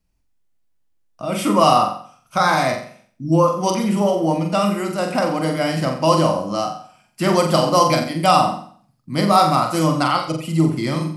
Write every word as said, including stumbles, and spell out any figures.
啊，是吧？嗨，我我跟你说，我们当时在泰国这边想包饺子，结果找不到擀面杖，没办法，最后拿了个啤酒瓶。